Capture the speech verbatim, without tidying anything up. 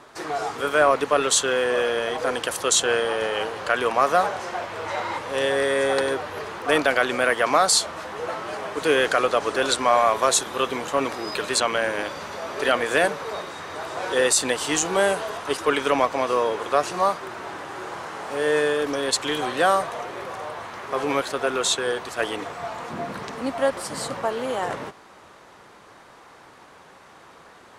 Βέβαια ο αντίπαλος ε, ήταν και αυτός ε, καλή ομάδα. Ε, δεν ήταν καλή μέρα για μας, ούτε καλό το αποτέλεσμα βάσει του πρώτου ημιχρόνου που κερδίσαμε τρία μηδέν. Ε, συνεχίζουμε, έχει πολύ δρόμο ακόμα το πρωτάθλημα, ε, με σκληρή δουλειά, θα δούμε μέχρι το τέλος ε, τι θα γίνει. Είναι η πρώτη σας ισοπαλία.